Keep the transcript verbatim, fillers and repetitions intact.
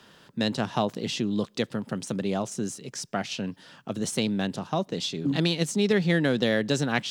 mental health issue look different from somebody else's expression of the same mental health issue? I mean, it's neither here nor there. It doesn't actually